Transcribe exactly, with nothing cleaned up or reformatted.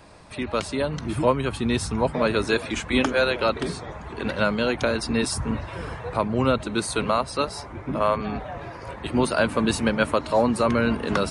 Viel passieren. Ich freue mich auf die nächsten Wochen, weil ich auch sehr viel spielen werde, gerade in, in Amerika jetzt die nächsten paar Monate bis zu den Masters. Ähm, ich muss einfach ein bisschen mehr, mehr Vertrauen sammeln in das